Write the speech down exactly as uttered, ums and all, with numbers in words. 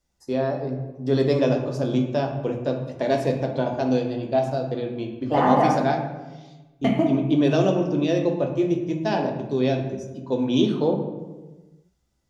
Sí, ah, eh, yo le tenga las cosas listas por esta, esta gracia de estar trabajando desde mi casa, tener mi, mi home office Claro. acá, y, y, y me da una oportunidad de compartir distintas a las que tuve antes. Y con mi hijo